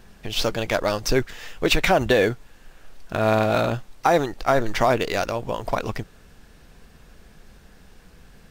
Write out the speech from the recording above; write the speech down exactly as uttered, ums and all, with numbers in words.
I'm still going to get round to, which I can do. Uh, I haven't I haven't tried it yet though, but I'm quite looking.